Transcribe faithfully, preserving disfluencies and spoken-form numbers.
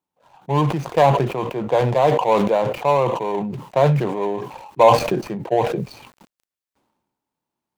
moved its capital to Gangaikonda, Tarapur, Thanjavur lost its importance.